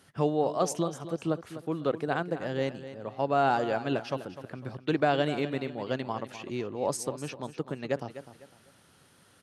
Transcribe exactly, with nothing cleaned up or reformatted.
هو اصلا حاطط لك في فولدر كده عندك اغاني، يروح هو بقى يعمل لك شافل، فكان بيحط لي بقى اغاني امينيم واغاني ما اعرفش ايه، اللي هو اصلا مش منطقي ان جت على